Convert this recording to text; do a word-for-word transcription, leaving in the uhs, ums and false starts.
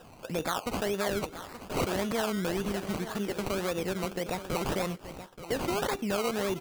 they got the flavors. Fernando made his P V P to the point where they didn't make the guest potion. It feels like no one really